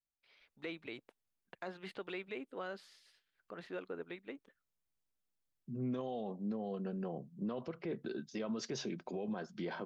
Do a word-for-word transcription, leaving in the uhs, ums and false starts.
Blade Blade. ¿Has visto Blade Blade o has conocido algo de Blade Blade? No, no, no, no, no, porque eh, digamos que soy como más vieja